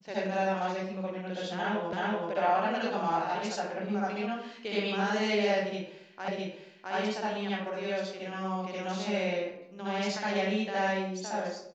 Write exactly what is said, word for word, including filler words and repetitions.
se tarda más de cinco minutos en algo, en algo, pero ahora no le tomaba la risa, pero me imagino que mi madre debía decir, ay, ay, esta niña, por Dios, que no, que no, se, no es calladita y, ¿sabes?